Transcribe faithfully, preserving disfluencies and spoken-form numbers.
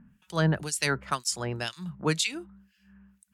Flynn was there counseling them, would you?